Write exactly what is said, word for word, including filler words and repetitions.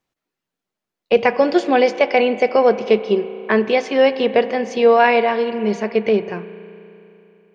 Eta kontuz molestiak arintzeko botikekin, antiazidoek hipertentsioa eragin dezakete eta.